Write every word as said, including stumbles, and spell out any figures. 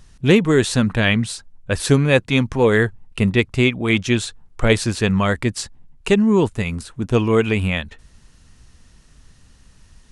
Laborers sometimes assume that the employer can dictate wages, prices, and markets, can rule things with a lordly hand.